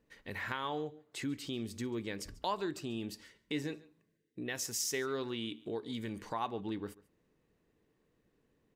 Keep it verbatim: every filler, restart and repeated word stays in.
And how two teams do against other teams isn't necessarily or even probably reflected